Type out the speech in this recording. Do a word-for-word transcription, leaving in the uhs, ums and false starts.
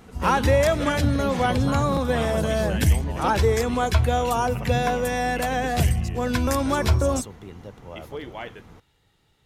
அதே மண்ணு வண்ணம் வேற, அதே மக்க வாழ்க்கை வேற, ஒண்ணு மட்டும்